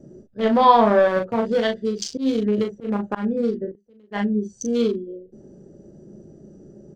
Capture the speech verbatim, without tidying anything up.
Vraiment, euh, quand j'y réfléchis, je vais laisser ma famille, je vais laisser mes amis ici.